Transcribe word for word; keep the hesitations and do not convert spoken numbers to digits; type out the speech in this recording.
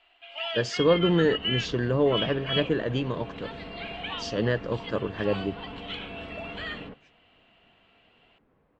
بس برضو م- مش اللي هو بحب الحاجات القديمة اكتر، التسعينات اكتر والحاجات دي.